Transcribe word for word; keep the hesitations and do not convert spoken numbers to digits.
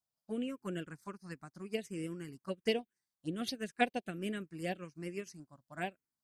junio con el refuerzo de patrullas y de un helicóptero, y no se descarta también ampliar los medios e incorporar